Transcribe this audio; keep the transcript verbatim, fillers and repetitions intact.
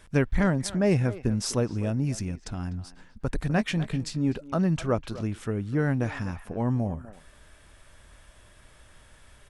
Their parents may have been slightly uneasy at times, but the connection continued uninterruptedly for a year and a half or more.